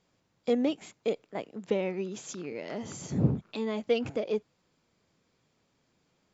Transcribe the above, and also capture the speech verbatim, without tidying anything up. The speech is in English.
it makes it like very serious and I think that it